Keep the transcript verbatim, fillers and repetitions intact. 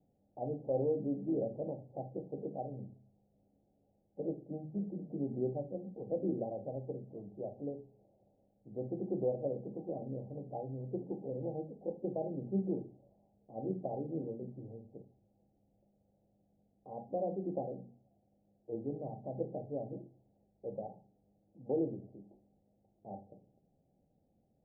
আমি সর্বদিক দিয়ে এখনো সাকসেস হতে পারিনি, তবে কিঞ্চিত তিনি দিয়ে থাকেন, ওটা দিয়ে লাড়াচাড়া করে চলছি। আসলে যতটুকু দরকার অতটুকু আমি এখনো পাইনি, অতটুকু কর্ম হয়তো করতে পারিনি, কিন্তু আমি পারিনি বলে কি হয়েছে, আপনারা যদি পারেন, এই জন্য আপনাদের কাছে আমি এটা বলে দিচ্ছি। আচ্ছা,